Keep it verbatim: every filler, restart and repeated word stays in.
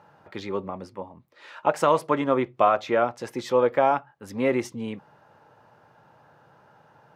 aký život máme s Bohom. Ak sa Hospodinovi páčia cesty človeka, zmieri s ním.